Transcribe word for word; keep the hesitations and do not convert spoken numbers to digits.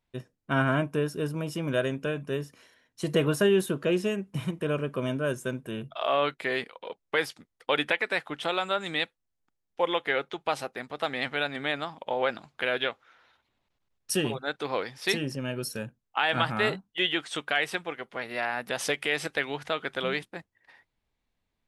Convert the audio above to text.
Ajá, entonces es muy similar. Entonces, entonces, si te gusta Jujutsu Kaisen, te, te lo recomiendo bastante. Ok, o- pues ahorita que te escucho hablando de anime, por lo que veo tu pasatiempo también es ver anime, ¿no? O bueno, creo yo, o Sí, uno de tus hobbies, ¿sí? sí, sí me gusta. Además de Ajá. Jujutsu Kaisen, porque pues ya, ya sé que ese te gusta o que te lo viste.